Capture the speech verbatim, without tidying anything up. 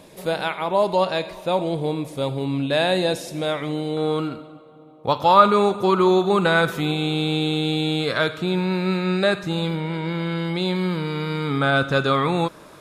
فأعرض أكثرهم فهم لا يسمعون. وقالوا قلوبنا في أكنة مما تدعون